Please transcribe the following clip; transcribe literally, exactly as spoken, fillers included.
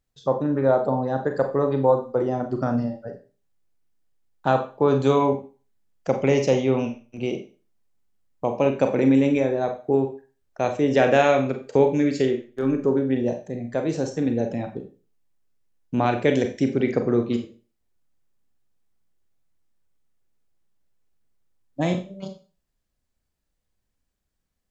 Shopping भी कराता हूँ। यहाँ पे कपड़ों की बहुत बढ़िया दुकानें हैं भाई। आपको जो कपड़े चाहिए होंगे प्रॉपर कपड़े मिलेंगे। अगर आपको काफ़ी ज़्यादा मतलब थोक में भी चाहिए होंगे तो भी मिल जाते हैं, काफ़ी सस्ते मिल जाते हैं यहाँ पे। मार्केट लगती है पूरी कपड़ों की। नहीं नहीं,